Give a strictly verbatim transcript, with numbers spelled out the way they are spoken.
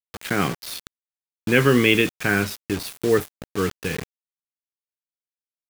Fouts never made it past his fourth birthday.